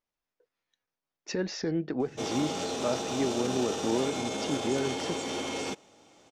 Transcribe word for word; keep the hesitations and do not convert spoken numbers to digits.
Ttalsen-d wat zik ɣef yiwen n wayyur, nettidir ntett.